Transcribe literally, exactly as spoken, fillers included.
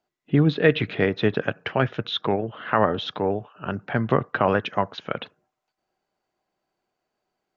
He was educated at Twyford School, Harrow School and Pembroke College, Oxford.